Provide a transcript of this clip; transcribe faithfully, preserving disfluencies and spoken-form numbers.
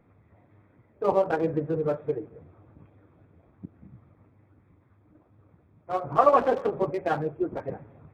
তখন তাকে বিদ্যুৎ ছেড়ে দিল। কারণ ভালোবাসার সম্পর্কে আমি কেউ থাকে না।